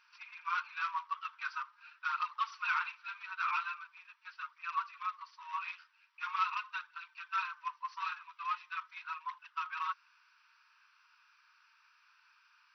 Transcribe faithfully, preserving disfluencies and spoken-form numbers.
بعد إلى منطقة كسب. القصف العنيف لم يهدأ على مدينة كسب برجمات الصواريخ، كما ردت الكتائب والفصائل المتواجدة في المنطقة برا